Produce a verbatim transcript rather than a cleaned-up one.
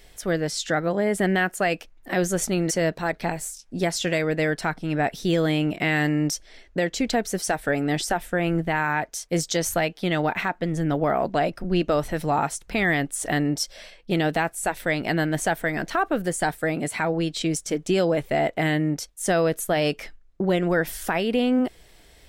That's where the struggle is. And that's like, I was listening to a podcast yesterday where they were talking about healing, and there are two types of suffering. There's suffering that is just like, you know, what happens in the world. Like we both have lost parents and, you know, that's suffering. And then the suffering on top of the suffering is how we choose to deal with it. And so it's like when we're fighting